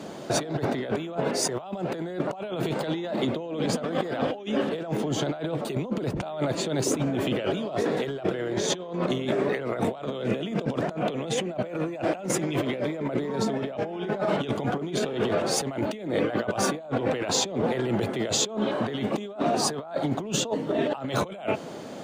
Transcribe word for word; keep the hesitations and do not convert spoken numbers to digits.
La investigativa se va a mantener para la Fiscalía y todo lo que se requiera. Hoy eran funcionarios que no prestaban acciones significativas en la prevención y el resguardo del delito, por tanto no es una pérdida tan significativa en materia de seguridad pública, y el compromiso de que se mantiene la capacidad de operación en la investigación delictiva se va incluso a mejorar.